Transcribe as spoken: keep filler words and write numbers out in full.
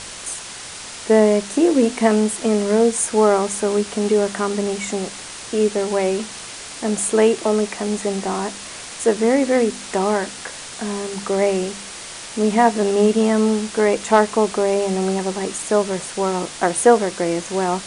The kiwi comes in rose swirl, so we can do a combination either way. Um, slate only comes in dot. It's a very, very dark um, gray. We have a medium gray, charcoal gray, and then we have a light silver swirl, or silver gray as well.